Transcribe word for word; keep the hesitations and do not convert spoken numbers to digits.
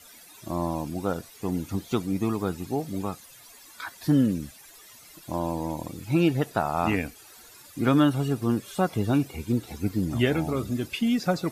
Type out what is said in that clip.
어, 뭔가 좀 정치적 의도를 가지고 뭔가 같은, 어, 행위를 했다. 예. 이러면 사실 그건 수사 대상이 되긴 되거든요. 예를 들어서 이제 피의 사실